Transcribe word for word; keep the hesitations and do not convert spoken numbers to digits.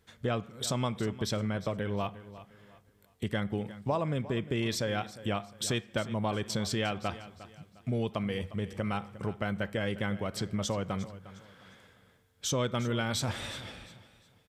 vielä samantyyppisellä metodilla ikään kuin valmiimpia biisejä ja sitten mä valitsen sieltä muutamia, mitkä mä rupean tekemään ikään kuin, että sitten mä soitan, soitan yleensä